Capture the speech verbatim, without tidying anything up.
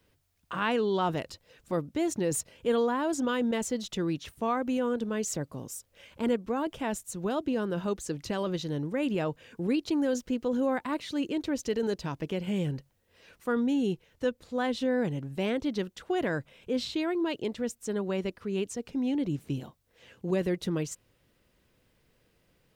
I love it. For business, it allows my message to reach far beyond my circles. And it broadcasts well beyond the hopes of television and radio, reaching those people who are actually interested in the topic at hand. For me, the pleasure and advantage of Twitter is sharing my interests in a way that creates a community feel. Whether to my